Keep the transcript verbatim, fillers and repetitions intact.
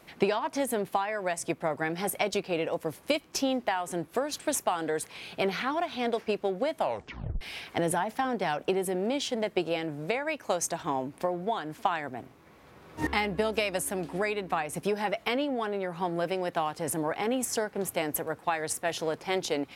The Autism Fire Rescue Program has educated over fifteen thousand first responders in how to handle people with autism. And as I found out, it is a mission that began very close to home for one fireman. And Bill gave us some great advice. If you have anyone in your home living with autism or any circumstance that requires special attention,